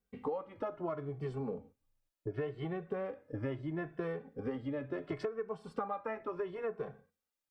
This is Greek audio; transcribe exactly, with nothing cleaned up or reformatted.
Ειδικότητα του αρνητισμού. Δεν γίνεται, δεν γίνεται, δεν γίνεται. Και ξέρετε πώς το σταματάει το δεν γίνεται?